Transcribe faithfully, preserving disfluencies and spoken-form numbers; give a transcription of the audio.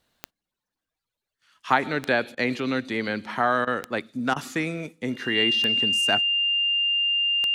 Height nor depth, angel nor demon, power, like nothing in creation can separate